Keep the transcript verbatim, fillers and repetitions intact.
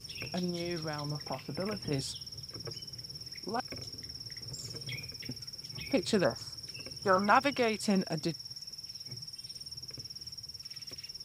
a new realm of possibilities. Like, picture this. You're navigating a